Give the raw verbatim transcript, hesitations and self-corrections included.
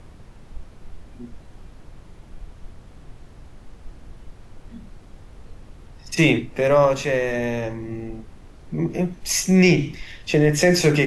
Sì, però c'è... mm, eh, sni, cioè nel senso che